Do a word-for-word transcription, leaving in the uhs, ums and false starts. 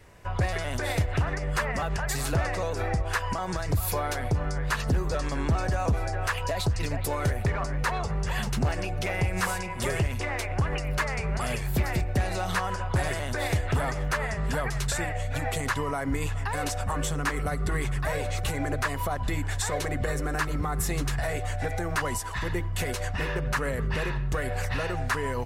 Bang. My bitch is loco, my money foreign. Look at my motto, that shit important. Money gang, money gang. fifty thousand, one hundred bands. Yo, yo, see, you can't do it like me. M's, I'm tryna make like three. Ayy, came in the band five deep. So many bands, man, I need my team. Ayy, lifting weights with the cake. Make the bread, let it break. Let it real.